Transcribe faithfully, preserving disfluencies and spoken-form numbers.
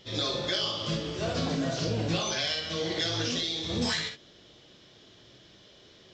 No gum. Gum. Gum.